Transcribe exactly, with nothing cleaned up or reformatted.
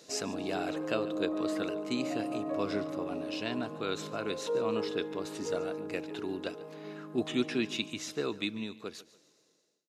samo Jarka, od koje je postala tiha i požrtvovana žena koja ostvaruje sve ono što je postizala Gertruda, uključujući i sve obimniju korespondenciju